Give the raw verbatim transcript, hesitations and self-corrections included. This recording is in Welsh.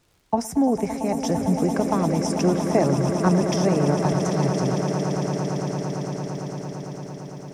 Os modd i chi edrych yn fwy gofalus drwy'r ffilm am y dre o ar y teledu.